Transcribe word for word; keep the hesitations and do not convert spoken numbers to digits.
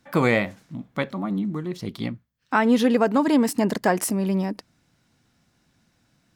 Поэтому они были всякие. А они жили в одно время с неандертальцами или нет?